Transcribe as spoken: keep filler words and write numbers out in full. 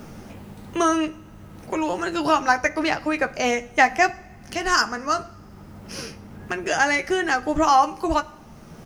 มึงกูรู้ว่ามันคือความรักแต่กูอยากคุยกับเออยากแค่แค่ถามมันว่ามันเกิดอะไรขึ้นอ่ะกูพร้อมกูพร้อม